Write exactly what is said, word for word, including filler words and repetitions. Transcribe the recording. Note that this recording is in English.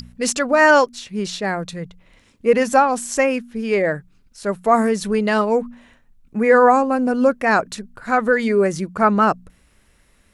"Mister Welch," he shouted, "it is all safe here, so far as we know. We are all on the lookout to cover you as you come up."